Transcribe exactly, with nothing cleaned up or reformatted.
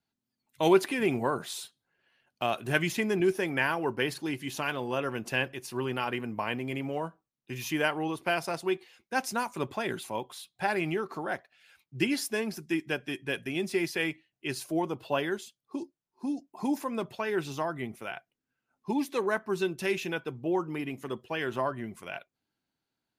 Oh, it's getting worse. Uh, have you seen the new thing now where basically if you sign a letter of intent, it's really not even binding anymore? Did you see that rule this past last week? That's not for the players, folks. Patty, and you're correct. These things that the that the, that the N C double A say is for the players. Who who who from the players is arguing for that? Who's the representation at the board meeting for the players arguing for that?